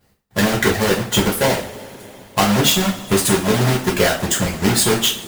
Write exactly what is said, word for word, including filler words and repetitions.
and look ahead to the fall. Our mission is to eliminate the gap between research